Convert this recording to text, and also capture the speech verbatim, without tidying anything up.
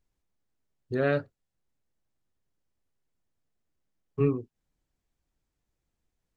يا. مم.